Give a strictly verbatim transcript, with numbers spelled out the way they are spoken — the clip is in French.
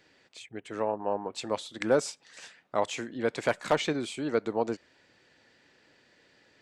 Tu mets toujours un, un petit morceau de glace. Alors tu, il va te faire cracher dessus, il va te demander